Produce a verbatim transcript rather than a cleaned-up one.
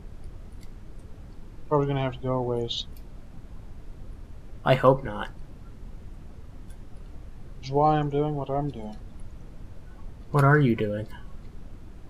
Probably gonna have to go a ways. I hope not. Which is why I'm doing what I'm doing. What are you doing?